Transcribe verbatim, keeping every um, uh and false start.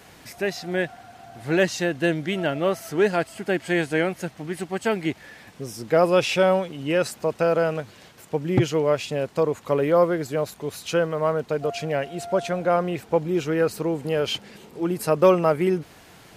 Jesteśmy w lesie Dębina. No, słychać tutaj przejeżdżające w pobliżu pociągi. Zgadza się, jest to teren w pobliżu właśnie torów kolejowych, w związku z czym mamy tutaj do czynienia i z pociągami. W pobliżu jest również ulica Dolna Wilda.